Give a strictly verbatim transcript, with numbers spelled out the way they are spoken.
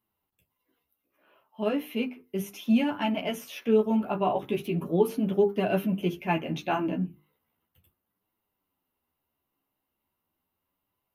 Häufig ist hier eine Essstörung aber auch durch den großen Druck der Öffentlichkeit entstanden.